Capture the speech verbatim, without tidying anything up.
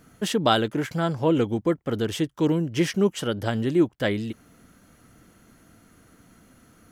आदर्श बालकृष्णान हो लघुपट प्रदर्शीत करून जिष्णूक श्रद्धांजली उक्तायिल्ली.